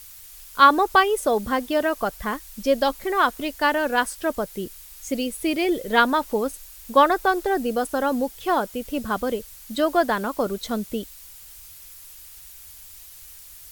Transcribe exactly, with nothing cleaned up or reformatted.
ଆମ ପାଇଁ ସୌଭାଗ୍ୟର କଥା ଯେ ଦକ୍ଷିଣ ଆଫ୍ରିକାର ରାଷ୍ଟ୍ରପତି ଶ୍ରୀ ସିରିଲ୍ ରାମାଫୋସ୍ ଗଣତନ୍ତ୍ର ଦିବସର ମୁଖ୍ୟ ଅତିଥି ଭାବରେ ଯୋଗଦାନ କରୁଛନ୍ତି ।